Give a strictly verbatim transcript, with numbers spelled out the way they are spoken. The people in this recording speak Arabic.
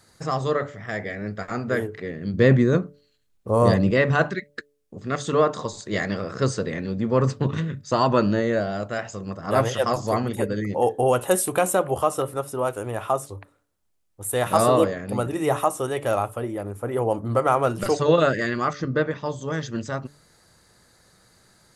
بس اعذرك في حاجه، يعني انت ايه. عندك امبابي ده، اه. يعني جايب هاتريك وفي نفس الوقت خص يعني خسر يعني، ودي برضه صعبه ان هي تحصل، ما يعني تعرفش هي ك... حظه ك... عامل كده ك... ليه. هو هو تحسه كسب وخسر في نفس الوقت، يعني هي حسرة. بس هي حسرة اه ليه يعني. كمدريد، هي حسرة ليه على الفريق، يعني الفريق هو مبابي عمل بس شغل. هو يعني ما اعرفش امبابي حظه وحش من ساعه